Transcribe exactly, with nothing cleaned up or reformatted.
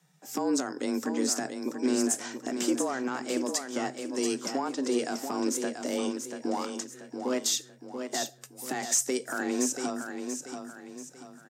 phones aren't being produced, that means that people are not able to get the quantity of phones that they want, which affects the earnings of